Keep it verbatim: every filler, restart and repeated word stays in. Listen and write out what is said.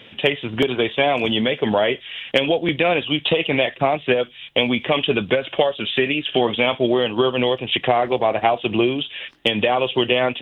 taste as good as they sound when you make them right. And what we've done is we've taken that concept and we come to the best parts of cities. For example, we're in River North in Chicago by the House of Blues. In Dallas, we're downtown